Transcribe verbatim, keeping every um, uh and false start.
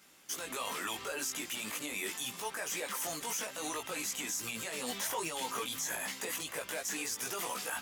Lubelskie pięknieje i pokaż, jak fundusze europejskie zmieniają Twoją okolicę. Technika pracy jest dowolna.